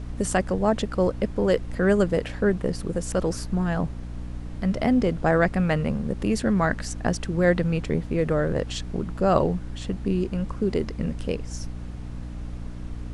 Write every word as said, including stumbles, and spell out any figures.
The psychological Ippolit Kirillovich heard this with a subtle smile, and ended by recommending that these remarks as to where Dmitri Fyodorovich would go should be included in the case.